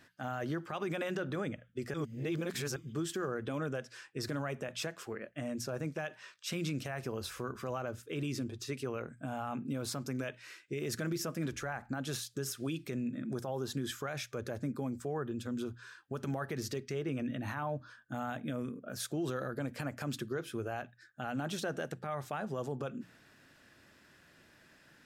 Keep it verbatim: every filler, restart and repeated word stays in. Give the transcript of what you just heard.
uh, you're probably going to end up doing it because Dave Minnick is a booster or a donor that is going to write that check for you. And so I think that changing calculus for, for a lot of A Ds in particular, um, you know, is something that is going to be something to track, not just this week and, and with all this news fresh, but I think going forward in terms of what the market is dictating and, and how, uh, you know, schools are, are going to kind of come to grips with that, uh, not just at, at the Power Five level, but